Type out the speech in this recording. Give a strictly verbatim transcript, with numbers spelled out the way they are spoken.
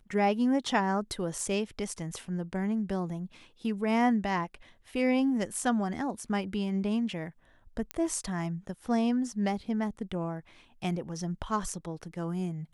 Dragging the child to a safe distance from the burning building, he ran back, fearing that someone else might be in danger. But this time the flames met him at the door, and it was impossible to go in.